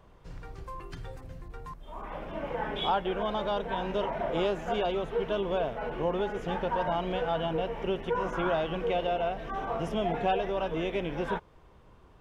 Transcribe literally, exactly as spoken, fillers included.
आज डिडवा नगर के अंदर एएसजी आई हॉस्पिटल व रोडवेज के संयुक्त तत्वाधान में आज नेत्र चिकित्सा शिविर आयोजन किया जा रहा है, जिसमें मुख्यालय द्वारा दिए गए निर्देशों